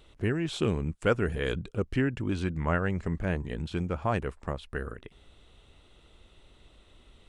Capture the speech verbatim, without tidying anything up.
Very soon Featherhead appeared to his admiring companions in the height of prosperity.